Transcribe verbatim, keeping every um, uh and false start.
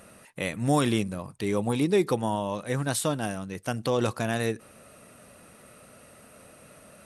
Eh, muy lindo, te digo, muy lindo y como es una zona donde están todos los canales